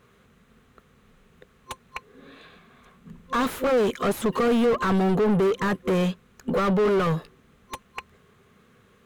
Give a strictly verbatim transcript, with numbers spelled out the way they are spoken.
Afue osukoyo amongombe ate gwabulo.